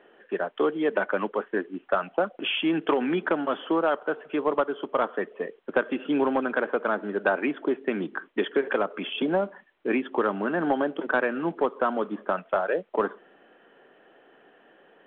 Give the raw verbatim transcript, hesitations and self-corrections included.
respiratorie, dacă nu păstrezi distanța și într-o mică măsură ar putea să fie vorba de suprafețe. Ăsta ar fi singurul mod în care se transmite, dar riscul este mic. Deci cred că la piscină riscul rămâne în momentul în care nu poți să am o distanțare